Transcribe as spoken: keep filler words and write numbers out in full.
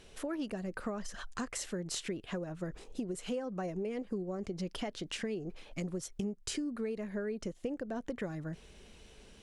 Before he got across Oxford Street, however, he was hailed by a man who wanted to catch a train and was in too great a hurry to think about the driver.